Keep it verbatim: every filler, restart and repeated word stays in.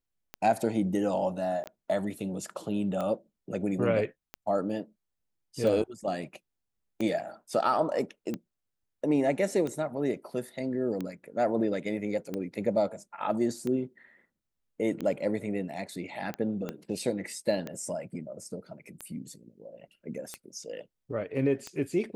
after he did all that, everything was cleaned up, like when he went right. to the apartment. So yeah. it was like, yeah. So I'm like, it, I mean, I guess it was not really a cliffhanger or like not really like anything you have to really think about because obviously it like everything didn't actually happen, but to a certain extent, it's like, you know, it's still kind of confusing in a way, I guess you could say. Right. And it's it's equally